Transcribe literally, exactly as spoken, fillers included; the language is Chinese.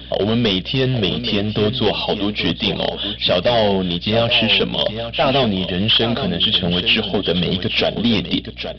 我们每天每天都做好多决定哦，小到你今天要吃什么，大到你人生可能是成为之后的每一个转捩点。